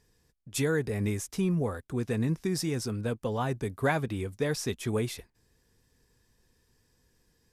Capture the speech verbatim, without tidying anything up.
Jared and his team worked with an enthusiasm that belied the gravity of their situation.